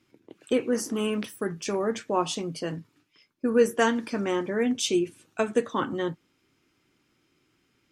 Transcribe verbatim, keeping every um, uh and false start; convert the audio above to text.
It was named for George Washington, who was then Commander-in-Chief of the continent.